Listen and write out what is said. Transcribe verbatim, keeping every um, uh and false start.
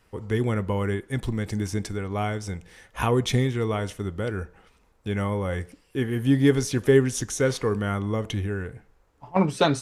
they went about it, implementing this into their lives and how it changed their lives for the better. You know, like if, if you give us your favorite success story, man, I'd love to hear it. one hundred percent.